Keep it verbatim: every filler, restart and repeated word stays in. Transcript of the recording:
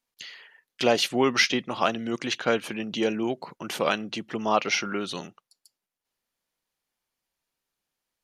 Gleichwohl besteht noch eine Möglichkeit für den Dialog und für eine diplomatische Lösung.